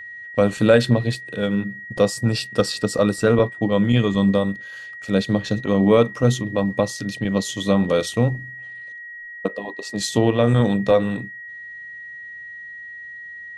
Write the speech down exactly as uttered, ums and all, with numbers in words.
Weil vielleicht mache ich ähm, das nicht, dass ich das alles selber programmiere, sondern vielleicht mache ich das über WordPress und dann bastel ich mir was zusammen, weißt du? Da dauert das nicht so lange und dann